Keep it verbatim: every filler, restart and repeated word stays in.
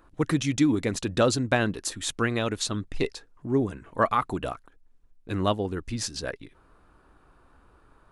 What could you do against a dozen bandits who spring out of some pit, ruin, or aqueduct and level their pieces at you?